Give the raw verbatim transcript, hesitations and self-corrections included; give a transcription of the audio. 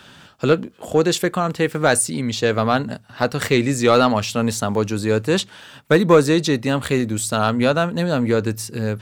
حالا خودش فکر کنم طیف وسیعی میشه و من حتی خیلی زیادم آشنا نیستم با جزئیاتش، ولی بازیای جدی هم خیلی دوست دارم. یادم نمیدونم یادت